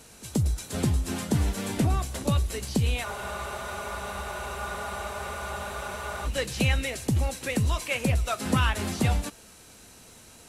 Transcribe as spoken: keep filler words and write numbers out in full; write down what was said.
Pump up the jam. The jam is pumping. Look ahead, the crowd is jumping.